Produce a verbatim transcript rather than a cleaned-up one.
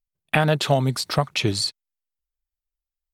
Anatomic structures.